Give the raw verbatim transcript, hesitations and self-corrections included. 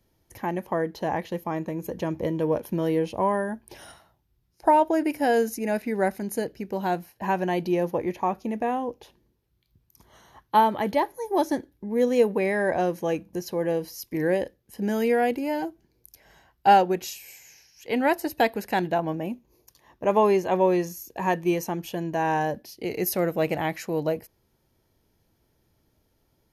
It's kind of hard to actually find things that jump into what familiars are. Probably because, you know, if you reference it, people have, have an idea of what you're talking about. Um, I definitely wasn't really aware of, like, the sort of spirit familiar idea, uh, which, in retrospect, was kind of dumb of me. But I've always, I've always had the assumption that it's sort of like an actual, like,